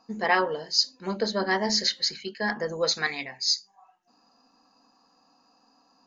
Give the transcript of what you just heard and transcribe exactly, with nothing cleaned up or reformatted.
En paraules, moltes vegades s'especifica de dues maneres.